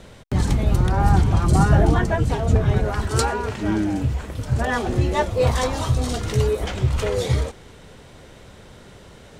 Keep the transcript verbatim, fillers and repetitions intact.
Barang bigat eh ayos kung mati at ito.